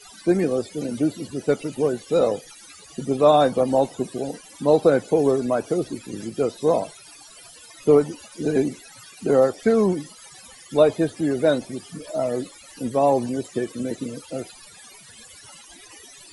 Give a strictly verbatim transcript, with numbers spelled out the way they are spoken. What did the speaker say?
stimulus that induces the tetraploid cell to divide by multiple multipolar mitosis, as we just saw. So it, they, there are two life history events which are involved in this case in making us